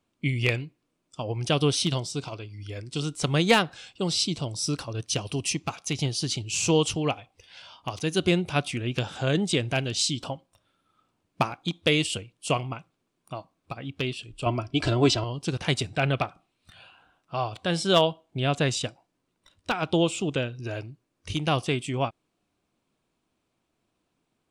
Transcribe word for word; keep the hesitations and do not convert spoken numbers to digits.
语言，好，我们叫做系统思考的语言，就是怎么样用系统思考的角度去把这件事情说出来。好，在这边他举了一个很简单的系统，把一杯水装满。好，把一杯水装满，你可能会想哦，这个太简单了吧？好，但是哦，你要再想，大多数的人听到这句话，